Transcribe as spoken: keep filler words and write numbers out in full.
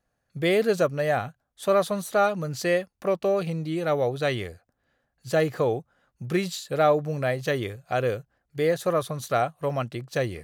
बे रोजाबनाया सरासनस्रा मोनसे प्र'ट'-हिन्दी रावाव जायो, जायखौ ब्रिज राव बुंनाय जायो आरो बे सरासनस्रा र'मान्टिक जायो।